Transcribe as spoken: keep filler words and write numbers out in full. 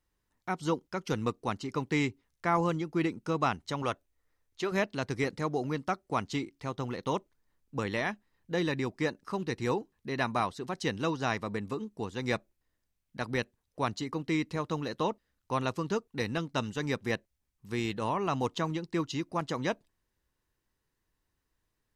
áp dụng các chuẩn mực quản trị công ty cao hơn những quy định cơ bản trong luật. Trước hết là thực hiện theo bộ nguyên tắc quản trị theo thông lệ tốt, bởi lẽ đây là điều kiện không thể thiếu để đảm bảo sự phát triển lâu dài và bền vững của doanh nghiệp. Đặc biệt, quản trị công ty theo thông lệ tốt còn là phương thức để nâng tầm doanh nghiệp Việt, vì đó là một trong những tiêu chí quan trọng nhất